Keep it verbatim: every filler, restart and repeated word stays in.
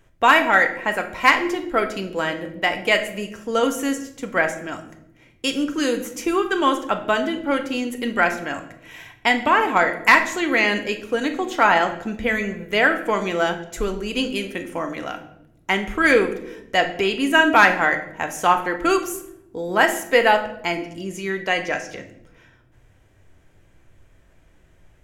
ByHeart has a patented protein blend that gets the closest to breast milk. It includes two of the most abundant proteins in breast milk. And ByHeart actually ran a clinical trial comparing their formula to a leading infant formula and proved that babies on ByHeart have softer poops, less spit up, and easier digestion.